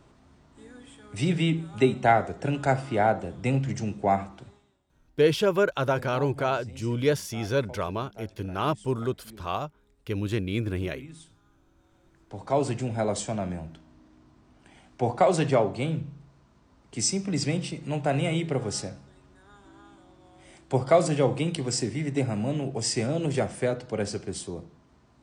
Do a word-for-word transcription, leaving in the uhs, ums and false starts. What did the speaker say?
Vive deitada, trancafiada dentro de um quarto. पेशेवर अदाकारों का Julius Caesar drama इतना पुरलुत्फ था कि मुझे नींद नहीं आई। Por causa de um relacionamento. Por causa de alguém que simplesmente não está nem aí para você. Por causa de alguém que você vive derramando oceanos de afeto por essa pessoa.